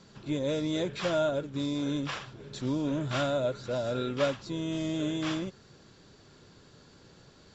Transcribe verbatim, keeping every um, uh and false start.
گریه کردی تو هر خلوتی